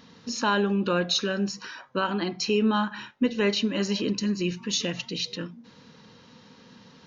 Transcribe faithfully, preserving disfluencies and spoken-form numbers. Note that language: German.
Zahlungen Deutschlands waren ein Thema, mit welchem er sich intensiv beschäftigte.